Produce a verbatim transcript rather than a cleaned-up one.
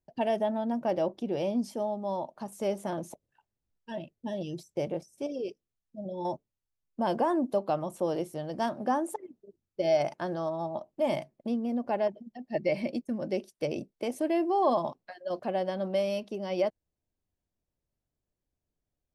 体の中で起きる炎症も活性酸素が関関与してるし、その、まあ、がんとかもそうですよね。がん、がん細胞って、あの、ね、人間の体の中でいつもできていて、それをあの体の免疫がやっ